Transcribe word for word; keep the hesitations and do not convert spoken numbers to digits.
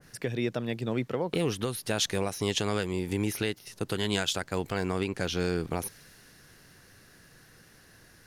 hry je tam nejaký nový prvok? Je už dosť ťažké vlastne niečo nové vymyslieť. Toto není až taká úplne novinka, že vlastne